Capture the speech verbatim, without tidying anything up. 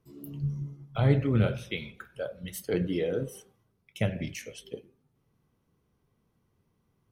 I do not think that Mister Diaz can be trusted.